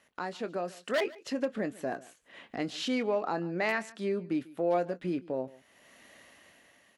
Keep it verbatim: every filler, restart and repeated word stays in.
I shall go straight to the princess, and she will unmask you before the people."